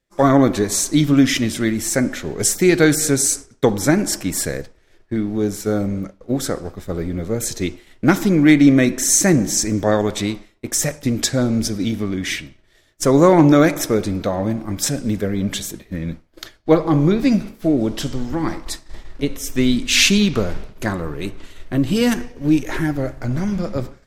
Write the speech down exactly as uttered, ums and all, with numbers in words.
biologists, evolution is really central. As Theodosius Dobzhansky said, who was um, also at Rockefeller University, nothing really makes sense in biology except in terms of evolution. So although I'm no expert in Darwin, I'm certainly very interested in it. Well, I'm moving forward to the right. It's the Schieber Gallery, and here we have a, a number of